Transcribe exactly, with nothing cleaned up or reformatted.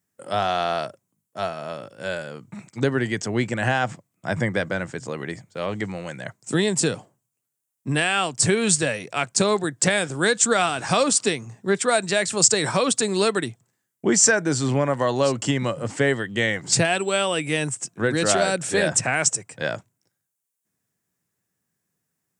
uh, uh, uh, Liberty gets a week and a half. I think that benefits Liberty, so I'll give them a win there. Three and two. Now Tuesday, October tenth, Rich Rod hosting Rich Rod and Jacksonville State hosting Liberty. We said this was one of our low key mo- favorite games. Chadwell against Rich, Rich Rod, Rod fantastic. Yeah. yeah.